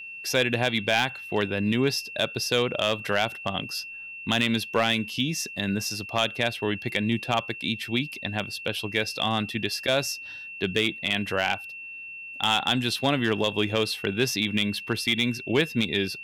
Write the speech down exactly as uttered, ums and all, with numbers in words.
Excited to have you back for the newest episode of Draft Punks. My name is Brian Keese, and this is a podcast where we pick a new topic each week and have a special guest on to discuss, debate, and draft. Uh, I'm just one of your lovely hosts for this evening's proceedings. With me is